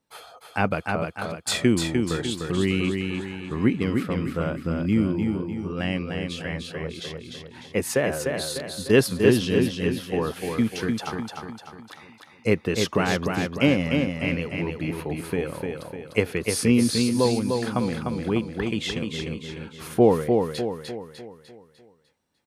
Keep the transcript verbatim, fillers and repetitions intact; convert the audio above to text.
Habakkuk two, verse three, reading from the New Language Translation. It says, this vision is for future time. It describes the end, and it will be fulfilled. If it seems slow in coming, wait patiently for it.